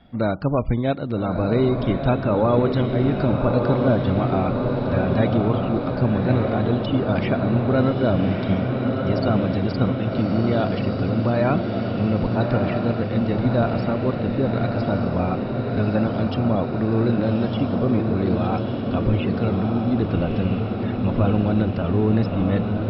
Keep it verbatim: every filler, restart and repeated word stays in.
da kafafen yada da labarai ke takawa wajen ayyukan faɗakar da jama'a da dagewarsu akan maganar adalci a sha'anin gudanar da mulki ya sa majalisar ɗinkin duniya a shekarun baya nuna buƙatar shigar da 'yan jarida a sabuwar tafiyar da aka sa gaba don ganin an cimma ƙudurorin nan na ci gaba mai ɗorewa kafin shekarar dubu biyu da talatin. Mafarin wannan taro na C I M E D